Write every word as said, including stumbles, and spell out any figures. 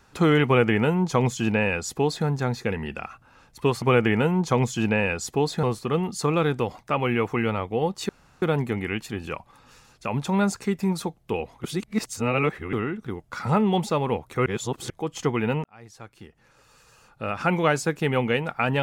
토요일 보내드리는 정수진의 스포츠 현장 시간입니다. 스포츠 보내드리는 정수진의 스포츠 선수들은 설날에도 땀 흘려 훈련하고 치열한 경기를 치르죠. 자, 엄청난 스케이팅 속도, 효율, 그리고 강한 몸싸움으로 겨울의 꽃으로 불리는 아이스하키. 어, 한국 아이스하키의 명가인 안양